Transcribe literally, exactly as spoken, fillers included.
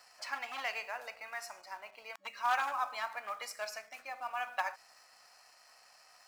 अच्छा नहीं लगेगा, लेकिन मैं समझाने के लिए दिखा रहा हूँ। आप यहाँ पे नोटिस कर सकते हैं कि अब हमारा बैक